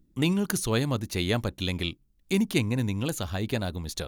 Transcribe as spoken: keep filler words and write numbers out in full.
നിങ്ങൾക്ക് സ്വയം അത് ചെയ്യാൻ പറ്റില്ലെങ്കിൽ എനിക്ക് എങ്ങനെ നിങ്ങളെ സഹായിക്കാനാകും, മിസ്റ്റർ!